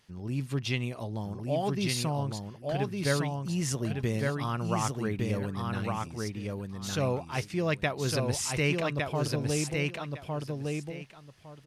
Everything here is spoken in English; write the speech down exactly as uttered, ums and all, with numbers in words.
Leave Virginia Alone. Leave all Virginia these songs alone. All could have these very songs easily been very on rock radio in the on rock radio in the nineties. So I feel like that was so a mistake like on the part of the label. On the part of the label.